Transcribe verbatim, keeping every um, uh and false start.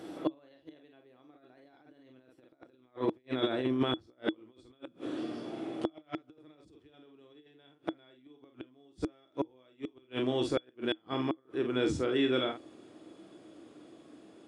وهو يحيى بن أبي عمر العدني من الثقات المعروفين الأئمة صاحب المسند. قال حدثنا سفيان بن عيينة عن أيوب بن موسى وهو أيوب بن موسى بن عمرو بن سعيد